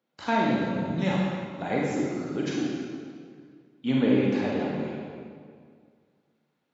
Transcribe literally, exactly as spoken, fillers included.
太阳的能量来自何处？因为太阳里